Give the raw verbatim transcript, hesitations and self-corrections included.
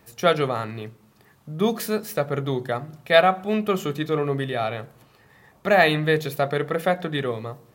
cioè Giovanni. Dux sta per duca, che era appunto il suo titolo nobiliare. Pre invece sta per prefetto di Roma.